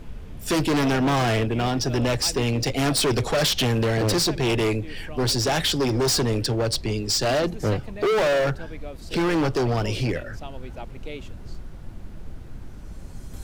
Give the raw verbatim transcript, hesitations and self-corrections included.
thinking in their mind and on to the next thing to answer the question they're anticipating versus actually listening to what's being said right. or hearing what they want to hear.